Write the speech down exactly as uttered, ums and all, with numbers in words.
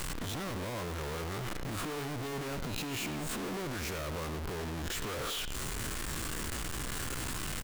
It's not long, however, before he made application for another job on the Pony Express.